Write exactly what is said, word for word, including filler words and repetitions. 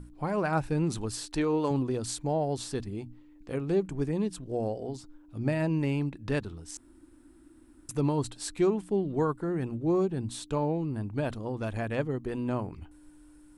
While Athens was still only a small city, there lived within its walls a man named Daedalus, the most skillful worker in wood and stone and metal that had ever been known.